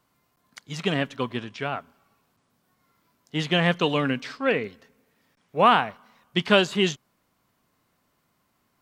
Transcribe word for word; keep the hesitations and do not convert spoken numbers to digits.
he's going to have to go get a job. He's going to have to learn a trade. Why? Because his